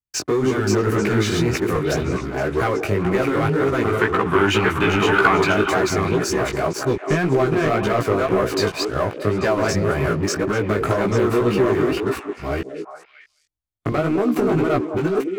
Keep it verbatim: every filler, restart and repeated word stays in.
Exposure notifications program, how it came together, with a conversion of digital content and one project for Morph Tips from Galaxy Brain, read by Carl Miller. About a month and a half.